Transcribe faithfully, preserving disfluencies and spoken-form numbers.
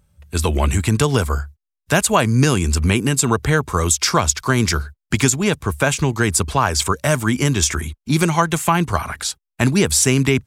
is the one who can deliver. That's why millions of maintenance and repair pros trust Grainger, because we have professional-grade supplies for every industry, even hard-to-find products. And we have same-day